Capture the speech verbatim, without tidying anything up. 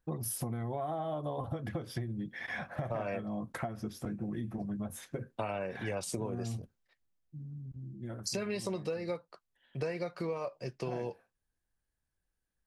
それは、あの、両親に、はい、あの、感謝しておいてもいいと思います。はい。いや、すうん、ごいですね。うんいや、そちなみにその大の、学、大学は、えっはい。と、